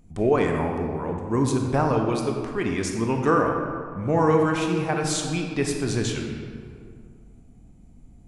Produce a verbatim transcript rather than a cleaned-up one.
Boy in all the world, Rosabella was the prettiest little girl. Moreover, she had a sweet disposition.